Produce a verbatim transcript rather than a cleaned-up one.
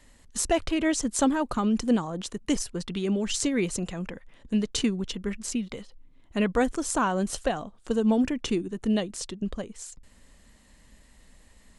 The spectators had somehow come to the knowledge that this was to be a more serious encounter than the two which had preceded it, and a breathless silence fell for the moment or two that the knights stood in place.